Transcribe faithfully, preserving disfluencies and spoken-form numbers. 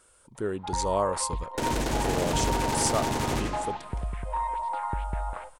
very desirous of it before I shot Sutton Bidford.